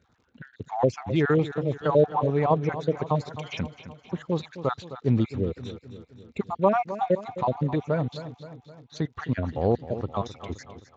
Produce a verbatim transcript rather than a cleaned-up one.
Our heroes to fulfill one of the objects of the Constitution, which was expressed in these words: to provide for the common defense. See preamble of the Constitution.